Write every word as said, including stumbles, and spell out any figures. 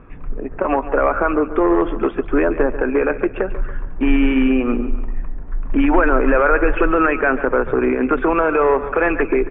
Estamos trabajando todos los estudiantes hasta el día de la fecha y, y bueno, y la verdad que el sueldo no alcanza para sobrevivir. Entonces uno de los frentes que